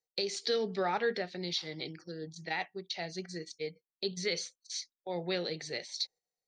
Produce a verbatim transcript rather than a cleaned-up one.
A still broader definition includes that which has existed, exists, or will exist.